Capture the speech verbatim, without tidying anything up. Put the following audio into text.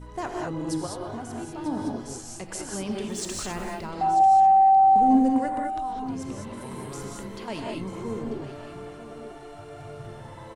That woman's wealth must be boundless, exclaimed aristocratic Dallas, whom the grip of poverty's fingers had been tight and cruel.